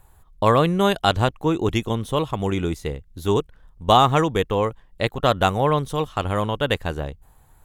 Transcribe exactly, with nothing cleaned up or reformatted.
অৰণ্যই আধাতকৈ অধিক অঞ্চল সামৰি লৈছে, য'ত বাঁহ আৰু বেতৰ একোটা ডাঙৰ অঞ্চল সাধাৰণতে দেখা যায়।